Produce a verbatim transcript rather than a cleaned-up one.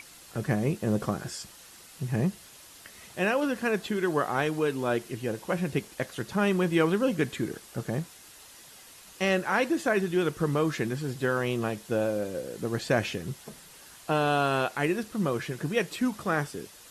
okay, in the class, okay? And I was a kind of tutor where I would, like, if you had a question, I'd take extra time with you. I was a really good tutor, okay? And I decided to do the promotion. This is during, like, the the recession. Uh, I did this promotion because we had two classes.